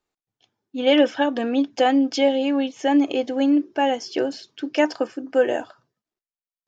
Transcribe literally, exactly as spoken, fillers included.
Il est le frère de Milton, Jerry, Wilson et Edwin Palacios, tous quatre footballeurs.